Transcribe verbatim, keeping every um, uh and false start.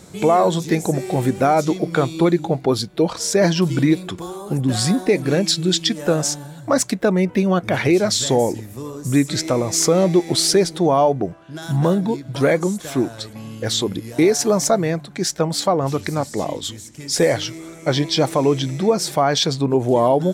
Plauso tem como convidado o cantor e compositor Sérgio Brito, um dos integrantes dos Titãs, mas que também tem uma carreira solo. Brito está lançando o sexto álbum, Mango Dragon Fruit. É sobre esse lançamento que estamos falando aqui no Aplauso. Sérgio, a gente já falou de duas faixas do novo álbum